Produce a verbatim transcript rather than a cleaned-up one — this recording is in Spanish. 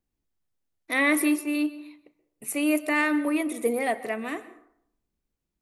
Ah, sí, sí. Sí, está muy entretenida la trama.